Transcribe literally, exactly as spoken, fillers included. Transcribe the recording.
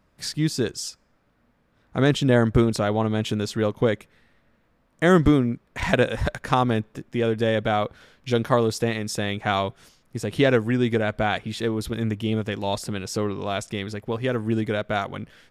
excuses. I mentioned Aaron Boone, so I want to mention this real quick. Aaron Boone had a, a comment the other day about Giancarlo Stanton saying how he's like, he had a really good at-bat. He, it was in the game that they lost to Minnesota the last game. He's like, well, he had a really good at-bat when